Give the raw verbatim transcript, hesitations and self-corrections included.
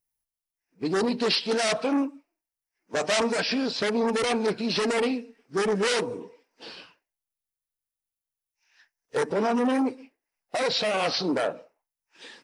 Medeni teşkilatın vatandaşı sevindiren neticeleri görülüyor. Ekonominin her sahasında